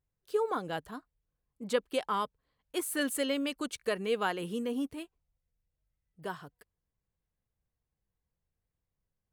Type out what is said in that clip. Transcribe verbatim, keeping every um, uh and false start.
کیوں مانگا تھا جب کہ آپ اس سلسلے میں کچھ کرنے والے ہی نہیں تھے؟ (گاہک)